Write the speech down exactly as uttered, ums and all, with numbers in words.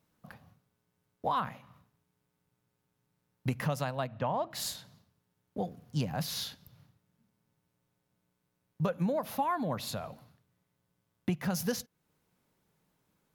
Why? Because I like dogs? Well, yes. But more, far more so, because this